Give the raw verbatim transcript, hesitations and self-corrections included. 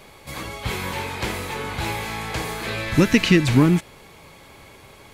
Let the kids run